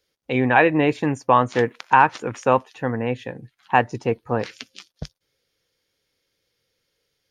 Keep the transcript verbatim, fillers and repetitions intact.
A United Nations-sponsored "Acts of Self-Determination" had to take place.